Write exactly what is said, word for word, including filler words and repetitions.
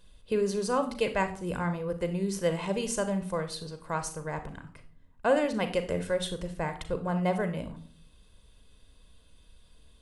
He was resolved to get back to the army with the news that a heavy Southern force was across the Rappahannock. Others might get there first with the fact, but one never knew.